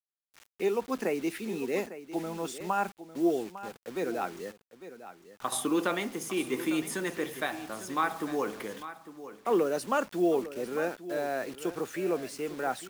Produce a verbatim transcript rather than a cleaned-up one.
e lo potrei definire come uno smart walker. È vero, Davide? È vero, Davide? Assolutamente sì, definizione perfetta, smart walker. Allora, smart walker, eh, il suo profilo mi sembra su